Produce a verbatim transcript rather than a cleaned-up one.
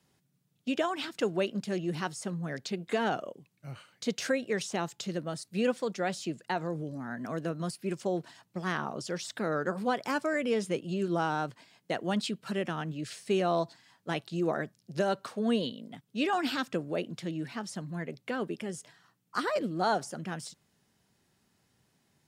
You don't have to wait until you have somewhere to go Ugh. to treat yourself to the most beautiful dress you've ever worn or the most beautiful blouse or skirt or whatever it is that you love, that once you put it on, you feel like you are the queen. You don't have to wait until you have somewhere to go, because I love sometimes